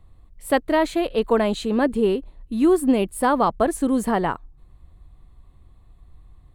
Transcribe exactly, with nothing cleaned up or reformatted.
सतराशे एकोणऐंशी मध्ये यूजनेटचा वापर सुरू झाला.